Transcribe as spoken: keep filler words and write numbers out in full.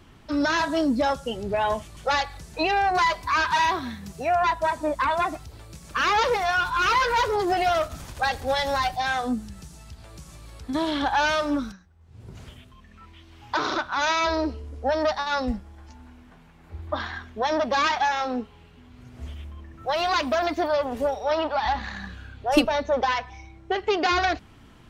I'm not even joking, bro. Like you're like, uh, uh you're like watching. I was, I was, I was watching this video like when like um, um, uh, um, when the um, when the guy um, when you like donate to the when you like when you donate to the guy fifty dollars.